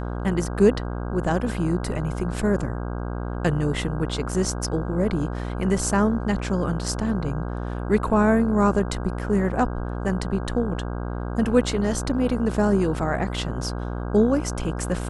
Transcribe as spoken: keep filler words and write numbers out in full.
and is good without a view to anything further, a notion which exists already in the sound natural understanding, requiring rather to be cleared up than to be taught, and which in estimating the value of our actions always takes the